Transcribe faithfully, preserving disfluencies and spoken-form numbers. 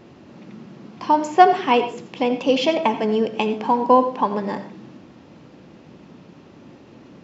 Thomson Heights Plantation Avenue and Punggol Promenade